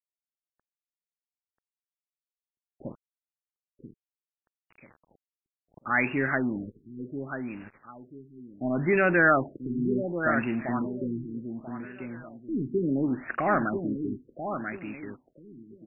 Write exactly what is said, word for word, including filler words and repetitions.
I hear hyenas. I hear hyenas. I hear hyenas. Well, I do know there are dungeons in this game. Maybe Scar might be too. Scar might be too.